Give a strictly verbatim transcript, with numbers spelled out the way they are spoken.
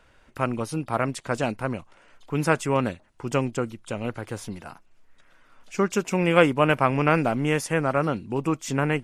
한 것은 바람직하지 않다며 군사 지원에 부정적 입장을 밝혔습니다. 숄츠 총리가 이번에 방문한 남미의 세 나라는 모두 지난해